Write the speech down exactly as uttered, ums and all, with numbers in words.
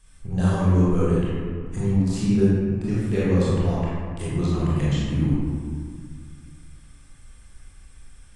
Now you have heard it, and you will see that if there was a plot, it was not against you.